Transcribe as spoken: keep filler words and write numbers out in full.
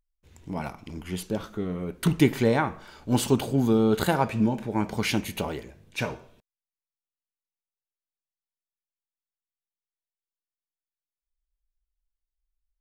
Voilà, donc j'espère que tout est clair. On se retrouve très rapidement pour un prochain tutoriel. Ciao!